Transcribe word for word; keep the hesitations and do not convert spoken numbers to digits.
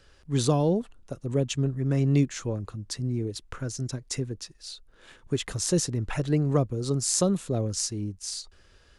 Resolved that the regiment remain neutral and continue its present activities, which consisted in peddling rubbers and sunflower seeds.